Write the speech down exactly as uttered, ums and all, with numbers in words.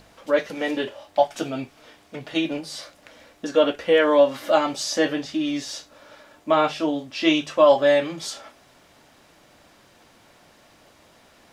recommended optimum impedance. He's got a pair of um, seventies Marshall G twelve M's.